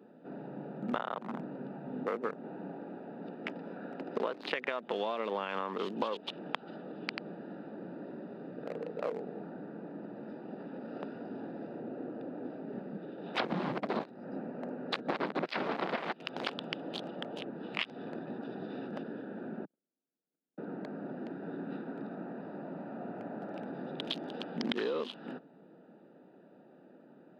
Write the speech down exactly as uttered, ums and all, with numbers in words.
Um, over. So let's check out the water line on this boat. Oh. Yep.